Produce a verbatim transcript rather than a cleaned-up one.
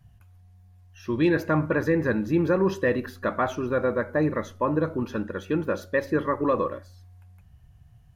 Sovint estan presents enzims al·lostèrics capaços de detectar i respondre a concentracions d'espècies reguladores.